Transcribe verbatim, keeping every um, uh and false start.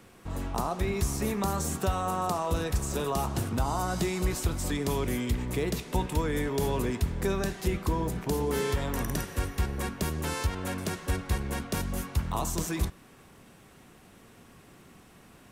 Aby si ma stále chcela, nádej mi v srdci horí, keď po tvojej vôli kvety kupujem. A slzy